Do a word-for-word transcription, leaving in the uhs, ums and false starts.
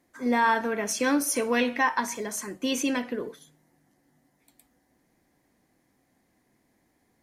La adoración se vuelca hacia la Santísima Cruz.